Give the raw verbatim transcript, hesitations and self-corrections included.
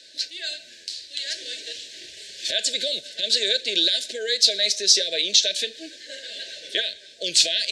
Herzlich willkommen. Haben Sie gehört, die Love Parade soll nächstes Jahr bei Ihnen stattfinden? Ja, und zwar